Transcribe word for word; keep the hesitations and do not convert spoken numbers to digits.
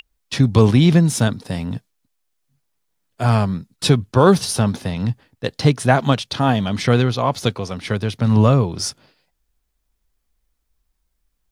to believe in something, um, to birth something that takes that much time. I'm sure there was obstacles. I'm sure there's been lows.